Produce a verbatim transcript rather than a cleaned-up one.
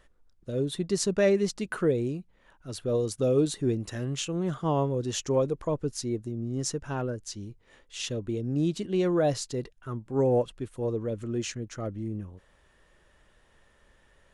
Those who disobey this decree, as well as those who intentionally harm or destroy the property of the municipality, shall be immediately arrested and brought before the Revolutionary Tribunal.